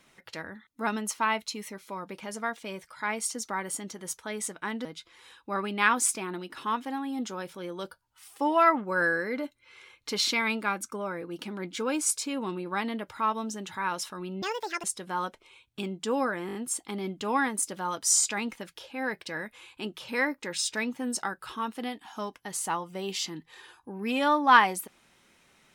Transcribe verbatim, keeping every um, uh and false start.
Romans five, two through four, because of our faith, Christ has brought us into this place of undiscovered, where we now stand and we confidently and joyfully look forward to sharing God's glory. We can rejoice too when we run into problems and trials, for we know that they help us develop endurance, and endurance develops strength of character, and character strengthens our confident hope of salvation. Realize that